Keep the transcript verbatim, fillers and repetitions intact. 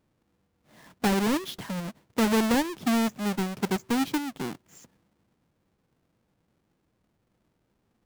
By lunchtime, there were long queues leading to the station gates.